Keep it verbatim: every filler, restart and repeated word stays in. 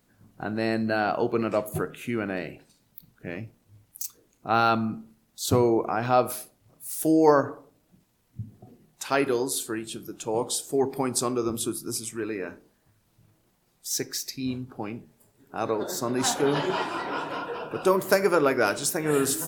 and then uh, open it up for Q and A. Okay. Um, so I have four titles for each of the talks, four points under them. So this is really a sixteen point adult Sunday school. But don't think of it like that. Just think of it as